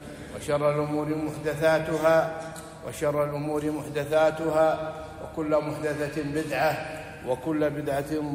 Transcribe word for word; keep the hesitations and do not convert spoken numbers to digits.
وشر الأمور محدثاتها وشر الأمور محدثاتها وكل محدثة بدعة وكل بدعة